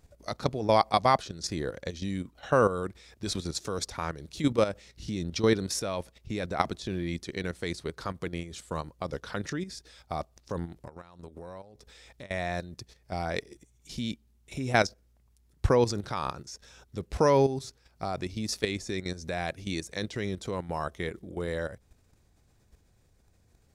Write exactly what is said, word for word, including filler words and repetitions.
a couple of options here. As you heard, this was his first time in Cuba. He enjoyed himself. He had the opportunity to interface with companies from other countries, uh, from around the world. And uh, he, he has pros and cons. The pros uh, that he's facing is that he is entering into a market where